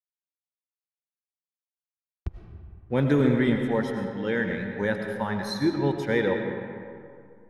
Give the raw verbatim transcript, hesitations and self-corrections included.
When doing reinforcement learning, we have to find a suitable trade-off.